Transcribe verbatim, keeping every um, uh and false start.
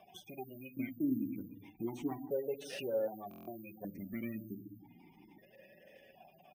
stile di vita unico, la sua collezione unica di brividi.